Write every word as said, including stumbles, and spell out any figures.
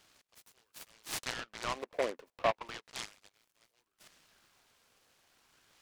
Beyond the point of properly